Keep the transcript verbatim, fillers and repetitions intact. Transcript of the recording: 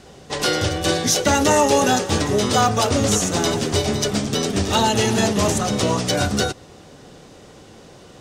Está na hora de contar balança, a arena é nossa toca.